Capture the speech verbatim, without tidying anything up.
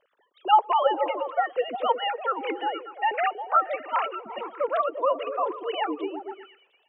Snowfall isn't expected until after midnight, and most perfect finding things the roads will be mostly empty.